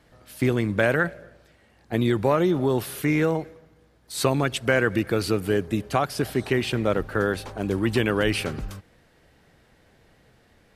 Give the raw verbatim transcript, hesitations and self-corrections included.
feeling better, and your body will feel so much better because of the detoxification that occurs and the regeneration.